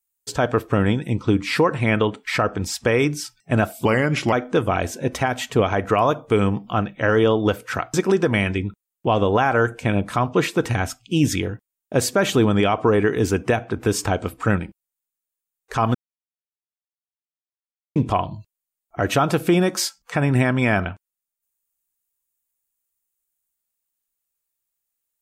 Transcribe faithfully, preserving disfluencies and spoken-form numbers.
type of pruning includes short-handled, sharpened spades and a flange-like device attached to a hydraulic boom on aerial lift trucks. Physically demanding, while the latter can accomplish the task easier, especially when the operator is adept at this type of pruning. Common palm, Argentophoenix cunninghamiana.